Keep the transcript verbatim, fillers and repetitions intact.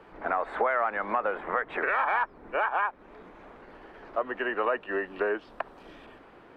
And I'll swear on your mother's virtue. I'm beginning to like you, Inglés.